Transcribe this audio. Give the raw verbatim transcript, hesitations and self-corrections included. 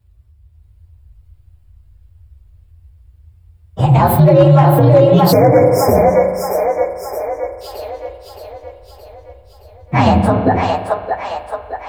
Hayat topla, hayat topla, hayat topla.